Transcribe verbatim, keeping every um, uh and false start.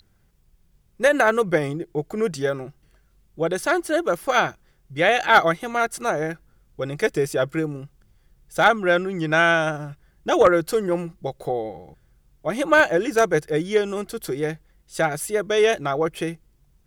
Ne nna no bɛn okunu deɛ no, wɔde santere bɛfaa beae a ɔhemmaa tenaeɛ wɔ ne nkataasiabere mu. Saa mmerɛ no nyinaa na wɔreto nnwom bɔkɔɔ. Ɔhemmaa Elizabeth ayie no ntotoyɛ hyɛ aseɛ bɛyɛ nnaawɔtwe